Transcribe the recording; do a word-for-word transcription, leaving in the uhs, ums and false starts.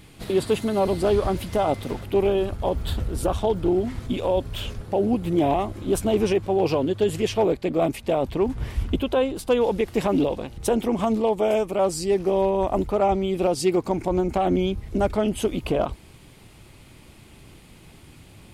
Jesteśmy na rodzaju amfiteatru, który od zachodu i od południa jest najwyżej położony. To jest wierzchołek tego amfiteatru i tutaj stoją obiekty handlowe. Centrum handlowe wraz z jego ankorami, wraz z jego komponentami, na końcu IKEA.